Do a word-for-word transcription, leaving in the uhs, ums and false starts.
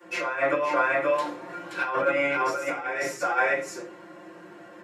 triangle, triangle, how many sides, sides.